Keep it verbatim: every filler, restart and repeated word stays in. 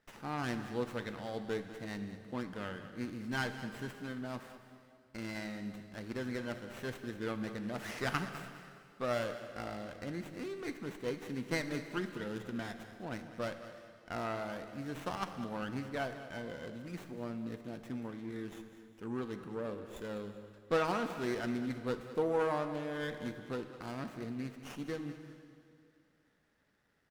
times looks like an all Big Ten point guard. He's not consistent enough, and uh, he doesn't get enough assists because we don't make enough shots. But uh, and, he's, and he makes mistakes, and he can't make free throws to Matt's point. But uh, he's a sophomore, and he's got uh, at least one, if not two more years to really grow. So, but honestly, I mean, you can put Thor on there. You can put honestly, and he, he didn't.